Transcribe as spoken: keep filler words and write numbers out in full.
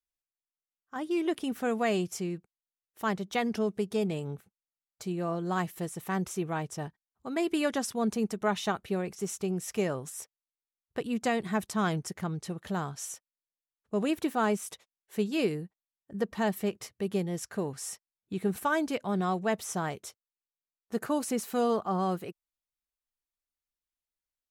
Are you looking for a way to find a gentle beginning to your life as a fantasy writer? Or maybe you're just wanting to brush up your existing skills, but you don't have time to come to a class. Well, we've devised for you the perfect beginner's course. You can find it on our website. The course is full of